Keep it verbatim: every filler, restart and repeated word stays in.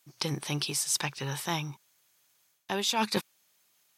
didn't think he suspected a thing. I was shocked to